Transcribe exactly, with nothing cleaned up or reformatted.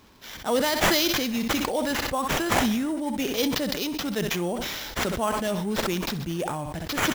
And with that said, if you tick all these boxes, you will be entered into the draw. So partner, who's going to be our participant?